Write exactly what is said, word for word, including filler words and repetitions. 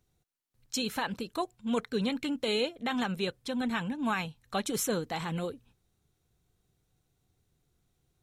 Chị Phạm Thị Cúc, một cử nhân kinh tế đang làm việc cho ngân hàng nước ngoài, có trụ sở tại Hà Nội.